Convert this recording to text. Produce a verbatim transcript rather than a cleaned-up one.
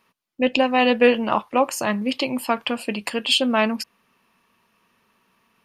Mittlerweile bilden auch Blogs einen wichtigen Faktor für die kritische Meinungsbildung.